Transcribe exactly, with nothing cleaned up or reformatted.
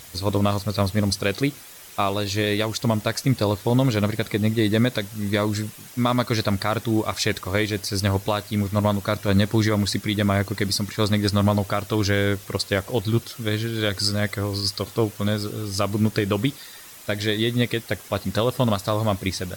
zhodou náhod sme tam s Mírom stretli, ale že ja už to mám tak s tým telefónom, že napríklad keď niekde ideme, tak ja už mám akože tam kartu a všetko, hej, že cez neho platím už normálnu kartu a nepoužívam, už si prídem aj ako keby som prišiel z niekde s normálnou kartou, že proste jak odľud, vieš, že jak z nejakého z tohto úplne zabudnutej doby. Takže jedine keď tak platím telefónom a stále ho mám pri sebe.